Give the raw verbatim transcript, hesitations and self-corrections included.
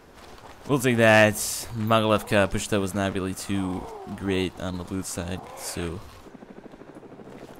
We'll take that. Magalevka Pushta was not really too great on the blue side, so